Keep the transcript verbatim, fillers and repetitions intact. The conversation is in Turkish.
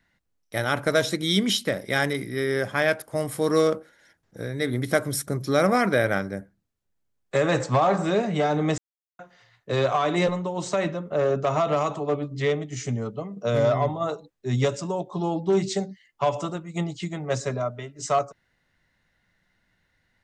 Yani arkadaşlık iyiymiş de yani e, hayat konforu e, ne bileyim bir takım sıkıntıları vardı herhalde. Evet, vardı. Yani mesela e, aile yanında olsaydım e, daha rahat olabileceğimi düşünüyordum. E, Hmm. ama e, yatılı okul olduğu için haftada bir gün iki gün mesela belli saat